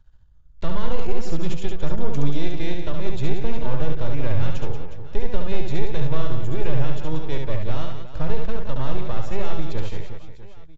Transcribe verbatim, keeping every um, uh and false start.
તમારે એ સુનિશ્ચિત કરવું જોઈએ કે તમે જે કંઈ ઓર્ડર કરી રહ્યા છો તે તમે જે તહેવાર ઉજવી રહ્યા છો તે પહેલા ખરેખર તમારી પાસે આવી જશે.